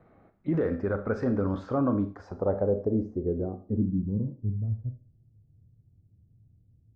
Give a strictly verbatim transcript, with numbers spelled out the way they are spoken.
I denti rappresentano uno strano mix tra caratteristiche da erbivoro e da carnivoro.